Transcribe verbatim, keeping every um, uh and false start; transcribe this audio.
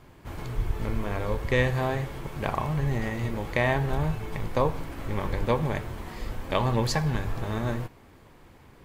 nên mà là ok thôi. Một đỏ nữa nè, màu cam đó càng tốt, nhưng màu càng tốt các bạn, đỏ hơn ngũ sắc mà. Đó.